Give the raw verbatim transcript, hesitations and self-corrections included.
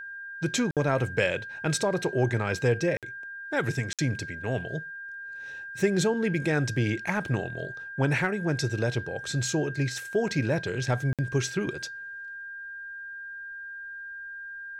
The two got out of bed and started to organize their day. Everything seemed to be normal. Things only began to be abnormal when Harry went to the letterbox and saw at least forty letters having been pushed through it.